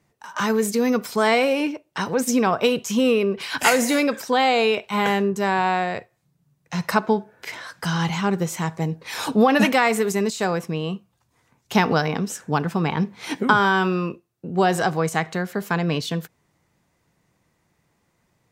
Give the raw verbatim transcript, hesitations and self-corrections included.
I was doing a play. I was, you know, eighteen. I was doing a play and uh, a couple, God, how did this happen? One of the guys that was in the show with me, Kent Williams, wonderful man, um, was a voice actor for Funimation.